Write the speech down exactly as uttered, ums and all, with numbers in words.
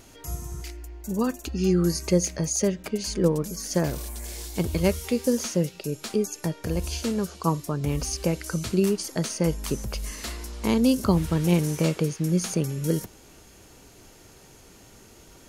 What use does a circuit load serve? An electrical circuit is a collection of components that completes a circuit. Any component that is missing will